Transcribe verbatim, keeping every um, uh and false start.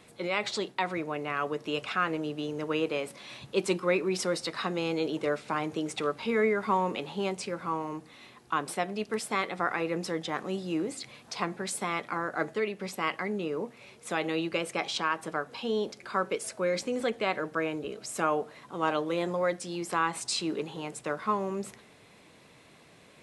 And actually everyone now, with the economy being the way it is, it's a great resource to come in and either find things to repair your home, enhance your home. Um, seventy percent of our items are gently used, ten percent are, or thirty percent are new. So I know you guys got shots of our paint, carpet squares, things like that are brand new. So a lot of landlords use us to enhance their homes.